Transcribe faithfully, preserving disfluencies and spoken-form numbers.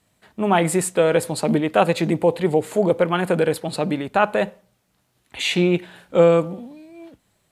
Nu mai există responsabilitate, ci dimpotrivă o fugă permanentă de responsabilitate și uh,